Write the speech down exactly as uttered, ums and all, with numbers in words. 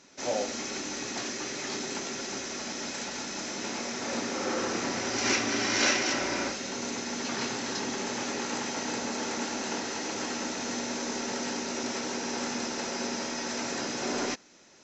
hole.